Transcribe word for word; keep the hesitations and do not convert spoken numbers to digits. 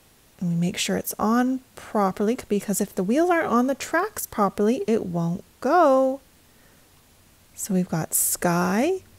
And we make sure it's on properly, because if the wheels aren't on the tracks properly, it won't go. So we've got sky,